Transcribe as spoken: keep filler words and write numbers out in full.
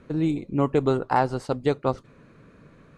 Notable as a subject of